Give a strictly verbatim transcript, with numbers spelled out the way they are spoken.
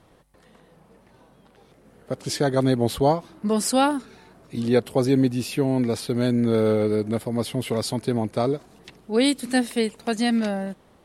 Patricia Garnet, bonsoir. Bonsoir. Il y a troisième édition de la semaine d'information sur la santé mentale. Oui, tout à fait. Troisième, euh,